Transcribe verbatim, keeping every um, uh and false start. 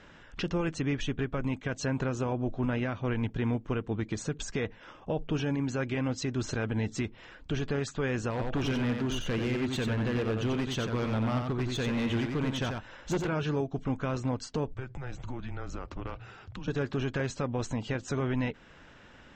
Četvorici bivših pripadnika Centra za obuku na Jahorini pri MUP-u Republike Srpske, optuženim za genocid u Srebrenici. Tužiteljstvo je za optužene Duška Jevića, Mendeljeva Đurića, Gorana Makovića i Neđu Ikonića zatražilo ukupnu kaznu od sto petnaest godina zatvora. Tužitelj tužiteljstva Bosne i Hercegovine